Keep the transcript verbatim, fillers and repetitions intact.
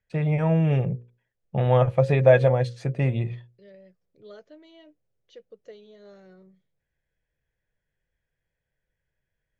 Seria um, uma facilidade a mais que você teria. É, lá também é, tipo, tem a,